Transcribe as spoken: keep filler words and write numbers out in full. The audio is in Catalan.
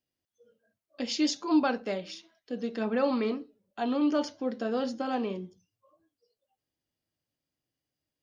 Així es converteix, tot i que breument, en un dels portadors de l'Anell.